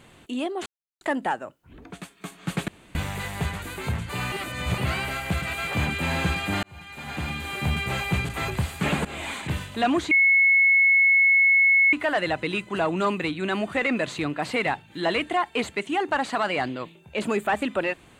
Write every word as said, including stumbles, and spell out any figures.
y hemos cantado. La música, la de la película Un hombre y una mujer en versión casera. La letra especial para Sabadeando. Es muy fácil poner